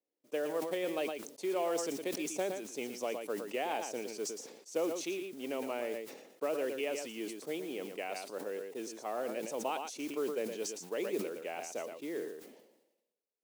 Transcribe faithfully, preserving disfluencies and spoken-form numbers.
There, and we're paying like two dollars and fifty cents, it seems like, for gas, and it's just so cheap. You know, my brother, he has to use premium gas for her, his car, and it's a lot cheaper than just regular gas out here.